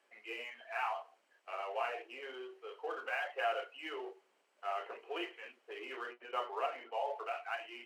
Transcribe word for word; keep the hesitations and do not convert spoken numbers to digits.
game out. Uh, Wyatt Hughes, the quarterback, had a few uh, completions. He ended up running the ball for about ninety-eight